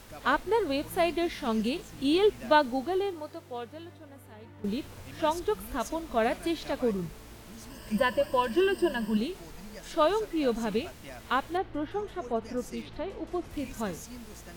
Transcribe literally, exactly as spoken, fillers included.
আপনার ওয়েবসাইটের সঙ্গে ইয়েল্প বা গুগলের মতো পর্যালোচনা সাইটগুলির সংযোগ স্থাপন করার চেষ্টা করুন, যাতে পর্যালোচনাগুলি স্বয়ংক্রিয়ভাবে আপনার প্রশংসাপত্র পৃষ্ঠায় উপস্থিত হয়।